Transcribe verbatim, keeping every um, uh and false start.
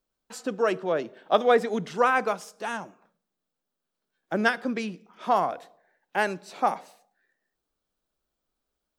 has to break away. Otherwise, it will drag us down. And that can be hard and tough.